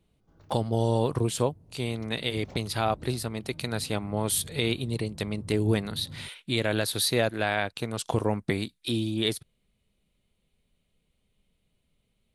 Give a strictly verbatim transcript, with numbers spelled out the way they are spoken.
como Rousseau, quien eh, pensaba precisamente que nacíamos eh, inherentemente buenos y era la sociedad la que nos corrompe y es